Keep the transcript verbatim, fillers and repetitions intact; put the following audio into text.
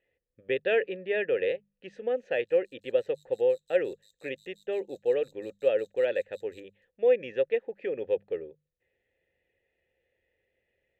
Better ইণ্ডিয়াৰ দৰে কিছুমান ছাইটৰ ইতিবাচক খবৰ আৰু কৃতিত্বৰ ওপৰত গুৰুত্ব আৰোপ কৰা লেখা পঢ়ি মই নিজকে সুখী অনুভৱ কৰোঁ।